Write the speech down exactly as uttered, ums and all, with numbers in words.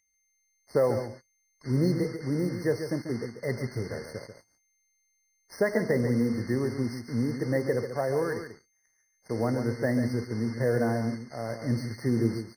So we need, to, we need just simply to educate ourselves. Second thing we need to do is we need to make it a priority. So one of the things that the New Paradigm uh, Institute is